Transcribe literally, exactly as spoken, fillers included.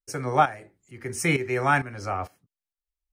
in the light, you can see the alignment is off.